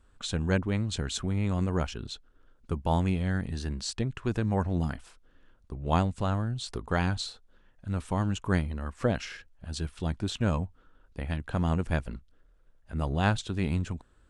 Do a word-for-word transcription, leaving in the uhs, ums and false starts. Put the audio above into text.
Hawks and redwings are swinging on the rushes. The balmy air is instinct with immortal life. The wildflowers, the grass, and the farmer's grain are fresh, as if, like the snow, they had come out of heaven. And the last of the angel